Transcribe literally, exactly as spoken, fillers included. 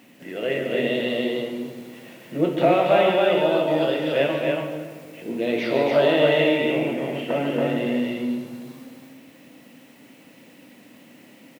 nous travaillerons dur et ferme sous les chauds rayons du soleil.